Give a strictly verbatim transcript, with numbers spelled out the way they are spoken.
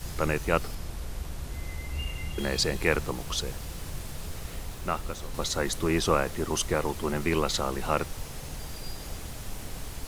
ottaneet jatkuneeseen kertomukseen. Nahkasofassa istui isoäiti ruskearuutuinen villasaali hart.